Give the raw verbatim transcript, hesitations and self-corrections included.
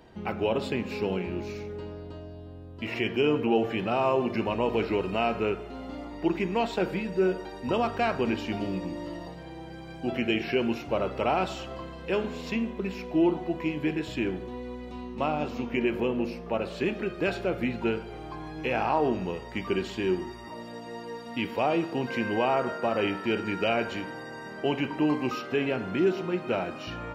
agora sem sonhos, e chegando ao final de uma nova jornada, porque nossa vida não acaba nesse mundo. O que deixamos para trás é um simples corpo que envelheceu, mas o que levamos para sempre desta vida é a alma que cresceu e vai continuar para a eternidade, onde todos têm a mesma idade,